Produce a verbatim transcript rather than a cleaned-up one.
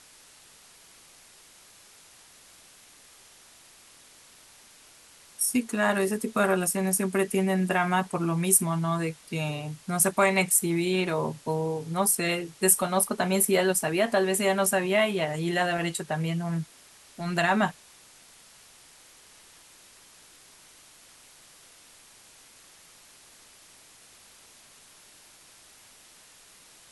Sí, claro, ese tipo de relaciones siempre tienen drama por lo mismo, ¿no? De que no se pueden exhibir o, o no sé, desconozco también si ella lo sabía, tal vez ella no sabía y ahí le ha de haber hecho también un, un drama.